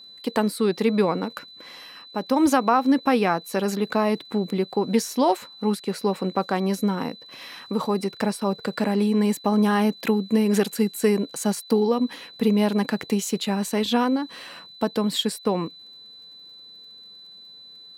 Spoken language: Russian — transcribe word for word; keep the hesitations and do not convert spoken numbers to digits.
танцует ребенок. Потом забавный паяц развлекает публику. Без слов, русских слов он пока не знает. Выходит красотка Каролина, исполняет трудные экзерциции со стулом, примерно как ты сейчас, Айжана. Потом с шестом